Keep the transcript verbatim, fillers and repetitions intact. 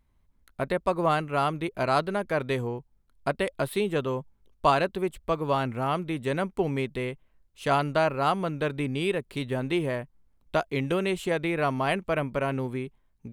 ਅਤੇ ਭਗਵਾਨ ਰਾਮ ਦੀ ਅਰਾਧਨਾ ਕਰਦੇ ਹੋ ਅਤੇ ਅਸੀਂ ਜਦੋਂ ਭਾਰਤ ਵਿੱਚ ਭਗਵਾਨ ਰਾਮ ਦੀ ਜਨਮ ਭੂਮੀ ਤੇ ਸ਼ਾਨਦਾਰ ਰਾਮ ਮੰਦਰ ਦੀ ਨੀਂਹ ਰੱਖੀ ਜਾਂਦੀ ਹੈ, ਤਾਂ ਇੰਡੋਨੇਸ਼ੀਆ ਦੀ ਰਾਮਾਯਣ ਪਰੰਪਰਾ ਨੂੰ ਵੀ